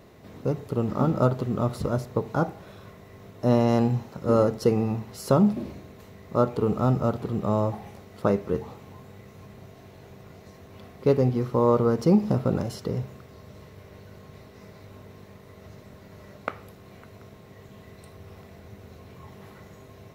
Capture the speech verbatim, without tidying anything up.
back, turn on or turn off so as pop up, and uh, change sound or turn on or turn off vibrate. Okay, thank you for watching. Have a nice day.